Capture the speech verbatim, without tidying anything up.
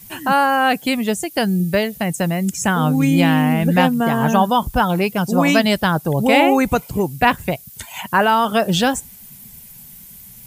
Ah, Kim, je sais que tu as une belle fin de semaine qui s'en oui, vient. Vraiment. Mariage. On va en reparler quand tu oui. vas revenir tantôt, OK? Oui, oui, pas de trouble. Parfait. Alors, juste